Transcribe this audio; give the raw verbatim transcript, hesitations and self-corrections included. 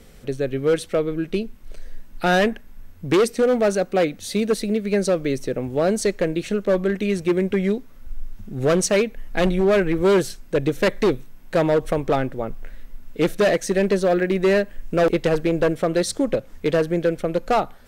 it is the reverse probability. And Bayes theorem was applied. See the significance of Bayes theorem. Once a conditional probability is given to you one side and you are reverse, the defective come out from plant one. If the accident is already there, now it has been done from the scooter, it has been done from the car.